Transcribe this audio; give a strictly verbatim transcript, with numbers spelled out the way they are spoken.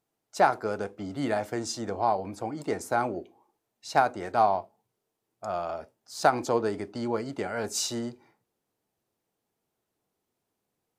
价格的比例来分析的话，我们从 一点三五 下跌到呃上周的一个低位 一点二七，